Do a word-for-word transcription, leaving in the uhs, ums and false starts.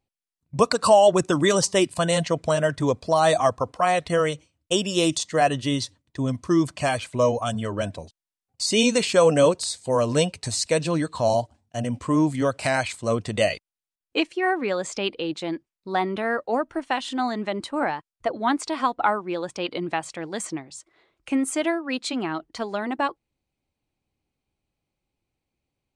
Book a call with the Real Estate Financial Planner to apply our proprietary eighty-eight strategies to improve cash flow on your rentals. See the show notes for a link to schedule your call and improve your cash flow today. If you're a real estate agent, lender, or professional in Ventura that wants to help our real estate investor listeners, consider reaching out to learn about